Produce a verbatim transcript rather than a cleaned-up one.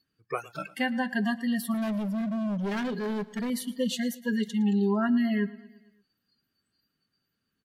planetare. Chiar dacă datele sunt la nivel mondial, trei sute șaisprezece milioane